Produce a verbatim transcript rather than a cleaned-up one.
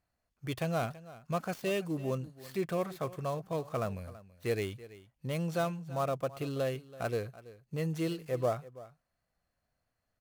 बिथाङा माखासे गुबुन श्रीधर सावथुनाव फाव खालामो, जेरै नेंजाम मरप्पाथिल्लई आरो नेन्जिल एबा।